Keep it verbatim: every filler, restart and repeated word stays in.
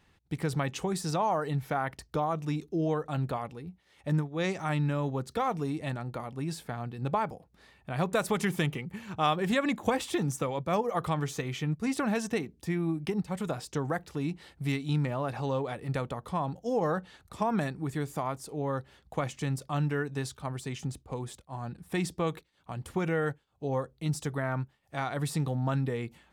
because my choices are, in fact, godly or ungodly. And the way I know what's godly and ungodly is found in the Bible. And I hope that's what you're thinking. Um, if you have any questions, though, about our conversation, please don't hesitate to get in touch with us directly via email at hello at indoubt dot com or comment with your thoughts or questions under this conversation's post on Facebook, on Twitter, or Instagram uh, every single Monday.